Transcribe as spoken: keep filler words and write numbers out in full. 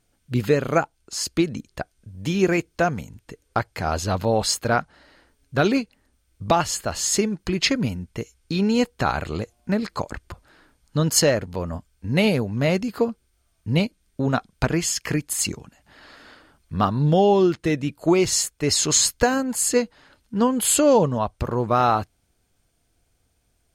vi verrà spedita direttamente a casa vostra. Da lì basta semplicemente iniettarle nel corpo. Non servono né un medico né una prescrizione. Ma molte di queste sostanze non sono approvate